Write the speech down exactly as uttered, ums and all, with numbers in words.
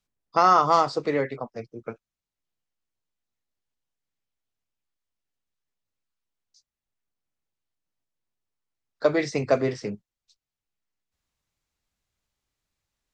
हाँ हाँ, superiority complex बिल्कुल। कबीर सिंह, कबीर सिंह।